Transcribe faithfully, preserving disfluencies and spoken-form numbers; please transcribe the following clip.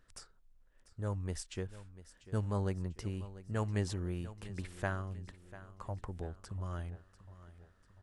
No mischief, no malignity, no misery can be found comparable to mine.